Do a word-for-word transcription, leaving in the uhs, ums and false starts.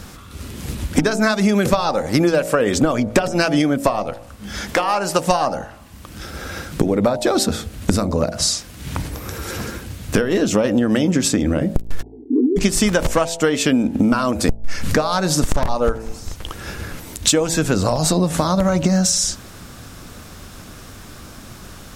He doesn't have a human father. He knew that phrase. No, he doesn't have a human father. God is the father. But what about Joseph, his Uncle S? There he is, right, in your manger scene, right? You can see the frustration mounting. God is the father. Joseph is also the father, I guess.